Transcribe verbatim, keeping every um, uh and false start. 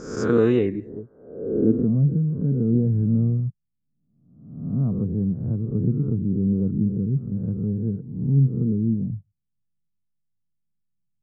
Se lo veía y dice, lo que más en el viaje, ¿no? Ah, pues en Arroyo sí, un lugar pintoresco, en Arroyo, un solo día.